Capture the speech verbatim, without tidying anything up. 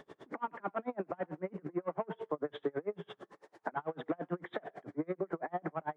Font Company invited me to be your host for this series, and I was glad to accept to be able to add what I